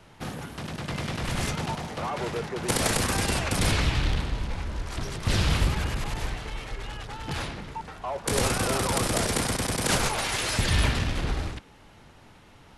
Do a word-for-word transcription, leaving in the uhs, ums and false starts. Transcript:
Bravo wird gesichert. Aufklärungsdrohne online.